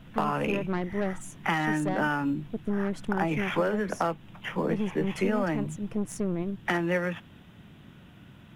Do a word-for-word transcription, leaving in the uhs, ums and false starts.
body, my bliss, and said, um, with the nearest I floated up towards the ceiling, and, and there was